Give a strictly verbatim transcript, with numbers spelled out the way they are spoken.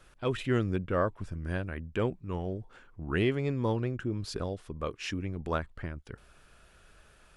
out here in the dark with a man I don't know, raving and moaning to himself about shooting a black panther.